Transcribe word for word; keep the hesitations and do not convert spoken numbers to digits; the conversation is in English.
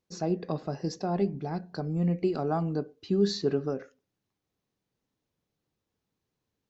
Site of a historic black community along the Puce River.